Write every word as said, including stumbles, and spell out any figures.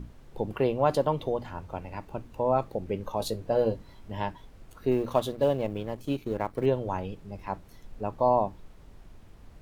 ผมเกรงว่าจะต้องโทรถามก่อนนะครับเพราะเพราะว่าผมเป็น call center นะฮะคือ call center เนี่ยมีหน้าที่คือรับเรื่องไว้นะครับแล้วก็